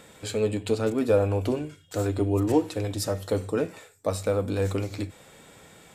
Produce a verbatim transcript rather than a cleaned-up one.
এর সঙ্গে যুক্ত থাকবে। যারা নতুন তাদেরকে বলবো চ্যানেলটি সাবস্ক্রাইব করে পাশে থাকা বেল আইকনে ক্লিক